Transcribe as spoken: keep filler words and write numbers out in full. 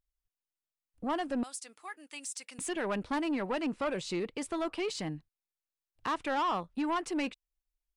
One of the most important things to consider when planning your wedding photo shoot is the location. After all, you want to make